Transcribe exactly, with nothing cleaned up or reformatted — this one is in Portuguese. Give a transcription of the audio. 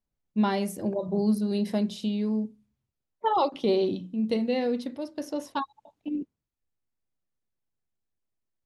mas o abuso infantil tá ok, entendeu? Tipo, as pessoas falam.